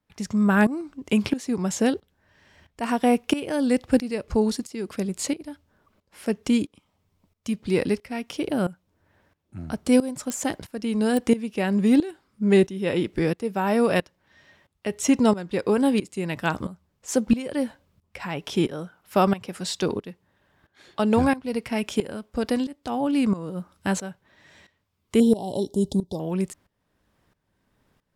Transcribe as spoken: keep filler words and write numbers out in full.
faktisk mange, inklusiv mig selv, der har reageret lidt på de der positive kvaliteter, fordi de bliver lidt karikerede. Mm. Og det er jo interessant, fordi noget af det, vi gerne ville med de her e-bøger, det var jo, at, at tit når man bliver undervist i enagrammet, så bliver det karikeret, for at man kan forstå det. Og nogle ja. gange bliver det karikeret på den lidt dårlige måde. Altså, det her er alt det, du er dårligt.